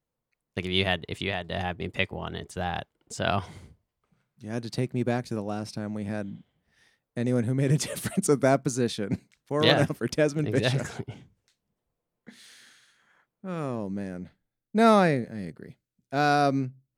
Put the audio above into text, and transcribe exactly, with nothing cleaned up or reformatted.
Like if you had if you had to have me pick one, it's that. So you had to take me back to the last time we had anyone who made a difference at that position. Pour yeah, one out for Desmond exactly. Bishop. Oh man, no, I I agree. Um,